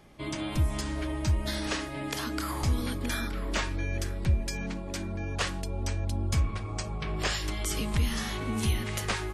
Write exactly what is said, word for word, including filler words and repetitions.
Так холодно. Тебя нет.